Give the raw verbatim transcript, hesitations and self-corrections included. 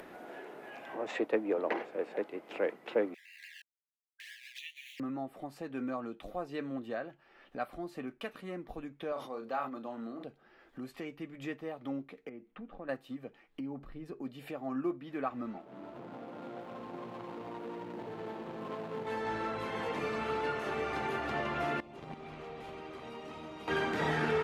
Oh, c'était violent, ça, ça a été très, très violent. L'armement français demeure le troisième mondial. La France est le quatrième producteur d'armes dans le monde. L'austérité budgétaire donc est toute relative et aux prises aux différents lobbies de l'armement.